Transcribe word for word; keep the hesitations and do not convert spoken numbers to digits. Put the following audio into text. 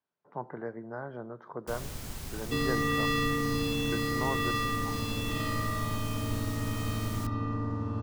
En pèlerinage à Notre-Dame de la Miséricorde, le dimanche de septembre.